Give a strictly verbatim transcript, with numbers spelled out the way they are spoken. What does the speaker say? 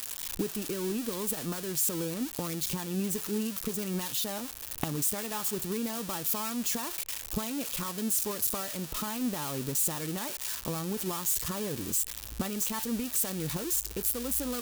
with the Illegals at Mother's Saloon, Orange County Music League presenting that show. And we started off with Reno by Farm Truck, playing at Calvin's Sports Bar in Pine Valley this Saturday night, along with Lost Coyotes. My name's Catherine Beeks. I'm your host. It's the Listen Local